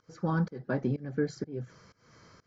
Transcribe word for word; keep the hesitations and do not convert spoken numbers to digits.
was wanted by the University of